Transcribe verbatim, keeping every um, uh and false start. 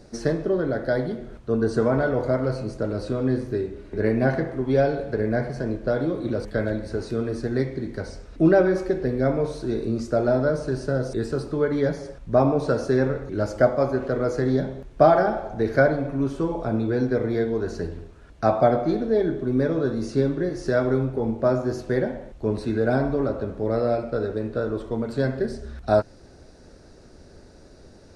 Centro de la calle, donde se van a alojar las instalaciones de drenaje pluvial, drenaje sanitario y las canalizaciones eléctricas. Una vez que tengamos eh, instaladas esas, esas tuberías, vamos a hacer las capas de terracería para dejar incluso a nivel de riego de sello. A partir del primero de diciembre se abre un compás de espera, considerando la temporada alta de venta de los comerciantes,